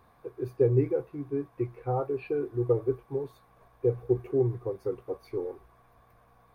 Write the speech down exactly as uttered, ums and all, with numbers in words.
Es ist der negative dekadische Logarithmus der Protonenkonzentration.